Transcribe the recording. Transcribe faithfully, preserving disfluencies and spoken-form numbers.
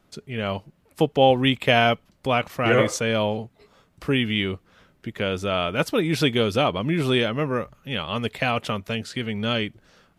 you know, football recap, Black Friday yep. sale preview, because uh, that's when it usually goes up. I'm usually, I remember, you know, on the couch on Thanksgiving night,